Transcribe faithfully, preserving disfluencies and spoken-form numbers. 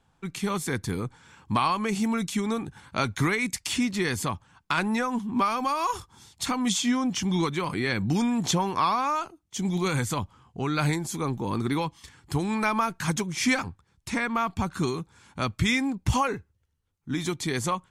케어 세트, 마음의 힘을 키우는 그레이트 키즈에서 안녕 마마, 참 쉬운 중국어죠. 예, 문정아 중국어에서 온라인 수강권, 그리고 동남아 가족 휴양 테마파크 빈펄 리조트에서